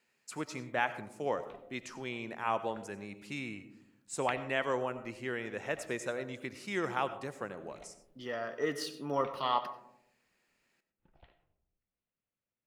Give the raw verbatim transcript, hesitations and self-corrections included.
switching back and forth between albums and E P. So I never wanted to hear any of the Headspace stuff, and you could hear how different it was. Yeah, it's more pop.